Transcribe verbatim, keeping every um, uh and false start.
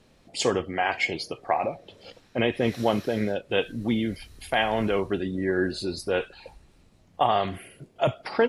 sort of matches the product. And I think one thing that, that we've found over the years is that um, a